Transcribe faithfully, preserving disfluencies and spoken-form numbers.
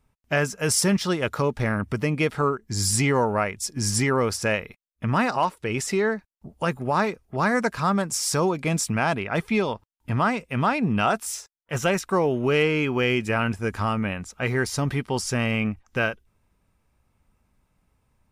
as essentially a co-parent, but then give her zero rights, zero say. Am I off base here? Like, why why are the comments so against Maddie? I feel, am I am I nuts? As I scroll way, way down into the comments, I hear some people saying that